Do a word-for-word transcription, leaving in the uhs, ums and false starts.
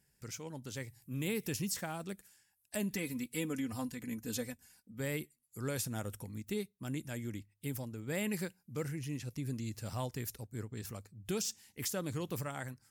persoon om te zeggen, nee, het is niet schadelijk. En tegen die één miljoen handtekeningen te zeggen, wij luisteren naar het comité, maar niet naar jullie. Een van de weinige burgerinitiatieven die het gehaald heeft op Europees vlak. Dus, ik stel me grote vragen,